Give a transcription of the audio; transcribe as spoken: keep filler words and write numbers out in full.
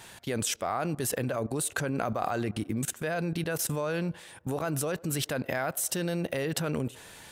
Jens Spahn, bis Ende August können aber alle geimpft werden, die das wollen. Woran sollten sich dann Ärztinnen, Eltern und